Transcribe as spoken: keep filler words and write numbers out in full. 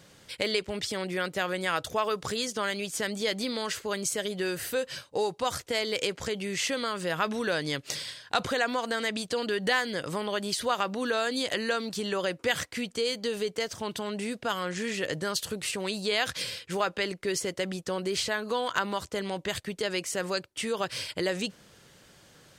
Les pompiers ont dû intervenir à trois reprises dans la nuit de samedi à dimanche pour une série de feux au Portel et près du chemin vert à Boulogne. Après la mort d'un habitant de Dan vendredi soir à Boulogne, l'homme qui l'aurait percuté devait être entendu par un juge d'instruction hier. Je vous rappelle que cet habitant d'Échingan a mortellement percuté avec sa voiture la victime